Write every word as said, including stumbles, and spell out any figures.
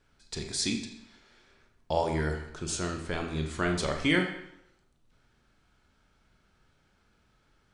Take a seat. All your concerned family and friends are here.